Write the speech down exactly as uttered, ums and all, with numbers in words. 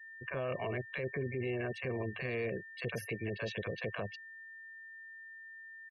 এটার অনেক টাইপের ভেরিয়েন্ট আছে, এর মধ্যে যেটা সিগনেচার সেটা হচ্ছে কাচ।